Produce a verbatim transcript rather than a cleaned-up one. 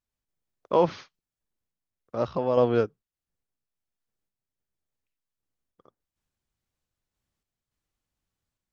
اوف. يا خبر ابيض.